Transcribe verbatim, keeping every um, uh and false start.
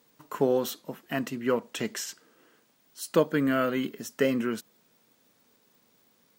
course of antibiotics. Stopping early is dangerous.